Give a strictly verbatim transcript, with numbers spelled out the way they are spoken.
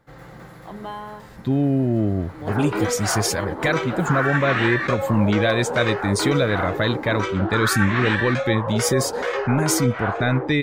tú publicas, dices, a ver, Caro Quintero es una bomba de profundidad. Esta detención, la de Rafael Caro Quintero, es sin duda el golpe, dices, más importante